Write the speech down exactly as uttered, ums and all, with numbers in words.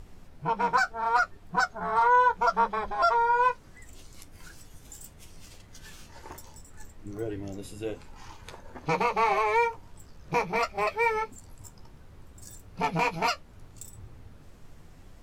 You ready, man? This is it.